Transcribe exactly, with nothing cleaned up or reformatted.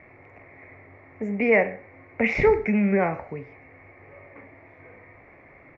сбер пошел ты нахуй